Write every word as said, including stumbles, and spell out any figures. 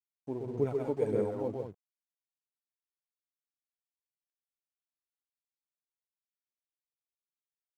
puras copias de Dragon Ball.